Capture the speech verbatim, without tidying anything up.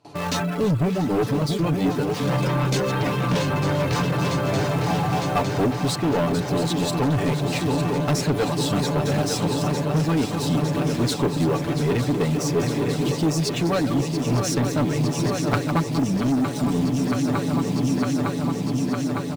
Um rumo novo na sua vida. A poucos quilômetros de Stonehenge, as revelações começam quando a equipe descobriu a primeira evidência de que existiu ali um assentamento há quatro mil quilômetros.